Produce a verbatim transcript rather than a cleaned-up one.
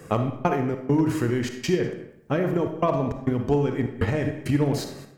I'm not in the mood for this shit. I have no problem putting a bullet in your head if you don't